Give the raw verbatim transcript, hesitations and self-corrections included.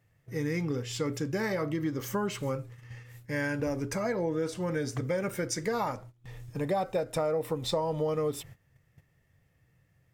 in English. So today I'll give you the first one, and uh, the title of this one is The Benefits of God. And I got that title from Psalm one oh three.